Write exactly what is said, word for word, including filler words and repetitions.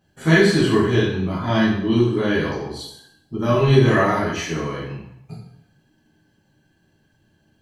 Faces were hidden behind blue veils, with only their eyes showing.